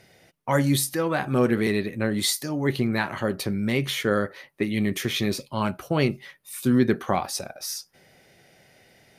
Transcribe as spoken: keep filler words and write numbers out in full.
Are you still that motivated, and are you still working that hard to make sure that your nutrition is on point through the process?